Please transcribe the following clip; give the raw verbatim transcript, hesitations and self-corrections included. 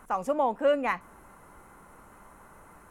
สองชั่วโมงครึ่งไง